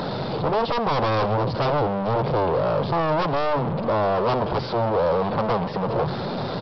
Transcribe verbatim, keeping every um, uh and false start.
You mentioned that uh, you were studying in the U K, uh, so what do you uh, want to pursue uh, when you come back in Singapore?